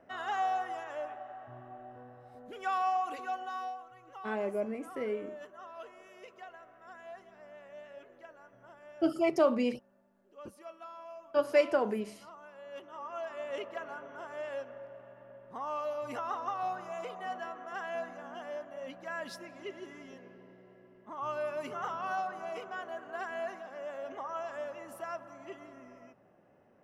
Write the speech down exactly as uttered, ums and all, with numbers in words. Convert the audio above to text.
Ai, agora nem sei. Tô feito ao bife. Tô feito ao bife.